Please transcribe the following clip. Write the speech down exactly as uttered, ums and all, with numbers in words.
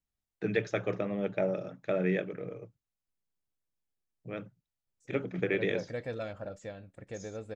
Tendría que estar cortándome cada, cada día, pero bueno, creo que Sí, pero preferiría creo, eso. creo que es la mejor opción, porque dedos de